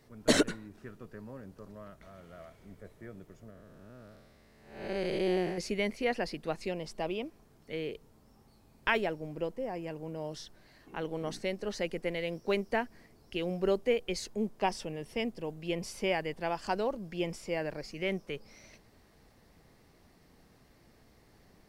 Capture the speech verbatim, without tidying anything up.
Cuenta que hay cierto temor en torno a, a la infección de personas. Eh, residencias, la situación está bien. Eh, hay algún brote, hay algunos, algunos centros. Hay que tener en cuenta que un brote es un caso en el centro, bien sea de trabajador, bien sea de residente.